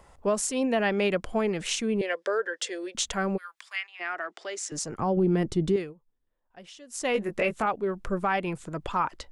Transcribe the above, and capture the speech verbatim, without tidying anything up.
Well, seeing that I made a point of shooting a bird or two each time we were planning out our places and all we meant to do, I should say that they thought we were providing for the pot.